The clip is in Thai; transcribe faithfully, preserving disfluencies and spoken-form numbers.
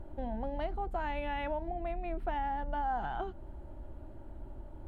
มึงไม่เข้าใจไงเพราะมึงไม่มีแฟนอ่ะ